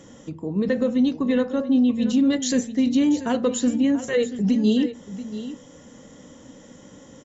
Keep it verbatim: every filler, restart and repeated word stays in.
My tego wyniku wielokrotnie nie widzimy przez tydzień albo przez więcej dni.